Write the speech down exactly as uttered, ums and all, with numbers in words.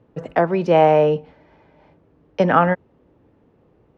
every day in honor